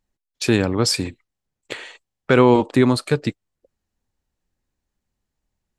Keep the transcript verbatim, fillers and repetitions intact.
Sí, algo así. Pero digamos que a ti,